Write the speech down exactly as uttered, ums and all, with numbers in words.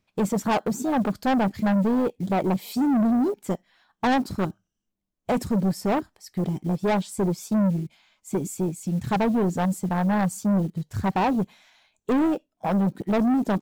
Et ce sera aussi important d'appréhender la, la fine limite entre être douceur, parce que la, la Vierge, c'est le signe du... C'est, c'est, c'est une travailleuse, hein, c'est vraiment un signe de travail. Et donc la limite entre